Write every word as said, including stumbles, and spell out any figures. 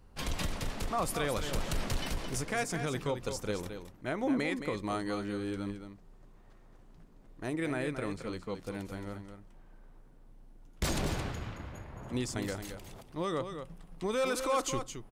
Malo strelaš. Zakaj sem helikopter strelil? Meni bo metko zmanjgal, že vidim. Meni gre na E-traun s helikopterjem tam gor. Nisem ga. Logo, model je skočil.